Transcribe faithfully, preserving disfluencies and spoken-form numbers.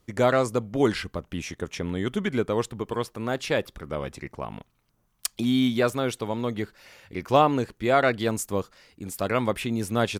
гораздо больше подписчиков, чем на Ютубе, для того, чтобы просто начать продавать рекламу. И я знаю, что во многих рекламных пиар-агентствах Инстаграм вообще не значится